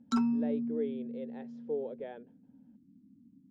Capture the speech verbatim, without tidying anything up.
lay green in S four again.